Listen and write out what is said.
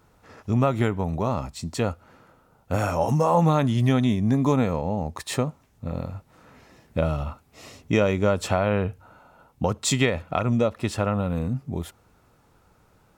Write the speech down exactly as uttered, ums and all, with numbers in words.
음악 앨범과 진짜 에, 어마어마한 인연이 있는 거네요. 그쵸? 에, 야, 이 아이가 잘 멋지게 아름답게 자라나는 모습